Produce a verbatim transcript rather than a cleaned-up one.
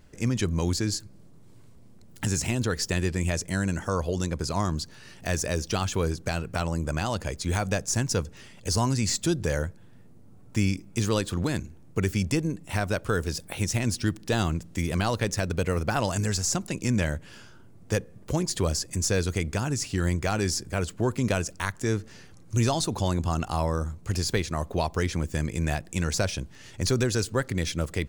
image of Moses as his hands are extended and he has Aaron and Hur holding up his arms as, as Joshua is bat- battling the Amalekites. You have that sense of as long as he stood there, the Israelites would win. But if he didn't have that prayer, if his, his hands drooped down, the Amalekites had the better of the battle. And there's a, something in there that points to us and says, okay, God is hearing, God is God is working, God is active, but he's also calling upon our participation, our cooperation with him in that intercession. And so there's this recognition of, okay,